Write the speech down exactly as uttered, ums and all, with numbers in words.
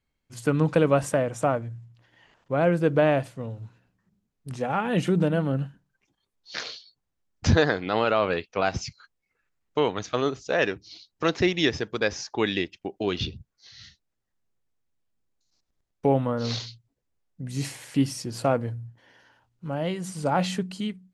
Você nunca levou a sério, sabe? Where is the bathroom? Já ajuda, né, mano? Na moral, velho, clássico. Pô, mas falando sério, pra onde você iria se você pudesse escolher, tipo, hoje? Pô, mano, difícil, sabe? Mas acho que